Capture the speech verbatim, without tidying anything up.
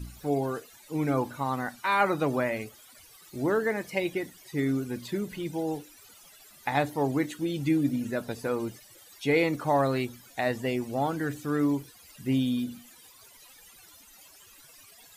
for Uno Connor out of the way, we're going to take it to the two people as for which we do these episodes, Jay and Carly, as they wander through the